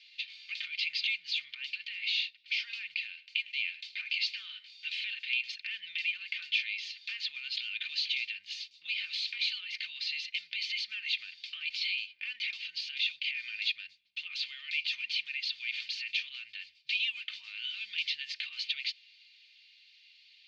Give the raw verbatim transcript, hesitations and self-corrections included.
recruiting students from Bangladesh, Sri Lanka, India, Pakistan, the Philippines and many other countries, as well as local students. We have specialised courses in business management, I T and health and social care management. Plus we're only twenty minutes away from central London. Do you require low maintenance cost to ex-